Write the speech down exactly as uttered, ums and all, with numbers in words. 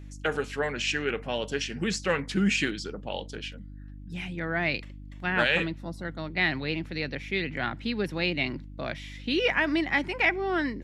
ever thrown a shoe at a politician? Who's thrown two shoes at a politician? Yeah, you're right. Wow, right? Coming full circle again, waiting for the other shoe to drop. He was waiting, Bush. He, I mean, I think everyone